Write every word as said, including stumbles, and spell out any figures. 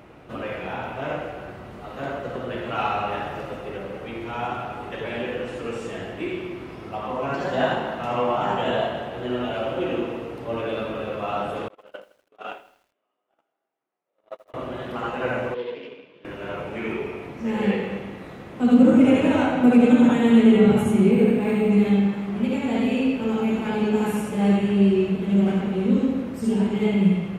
mereka agar agar tetap netral ya, tetap tidak berpihak, independen dan seterusnya. Jadi laporkan saja kalau ada penyelenggara pemilu kolega-kolega Pak pelanggaran politik penyelenggara pemilu. Nah, Pak Gubernur, kira-kira bagaimana pandangan dari Bapak sendiri terkait dengan ini kan tadi kalau netralitas dari penyelenggara pemilu sudah ada nih.